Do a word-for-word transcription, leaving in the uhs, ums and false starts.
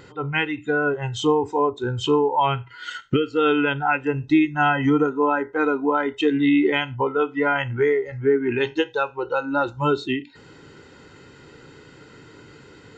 America and so forth and so on, Brazil and Argentina, Uruguay, Paraguay, Chile and Bolivia, and where and where we ended up with Allah's mercy.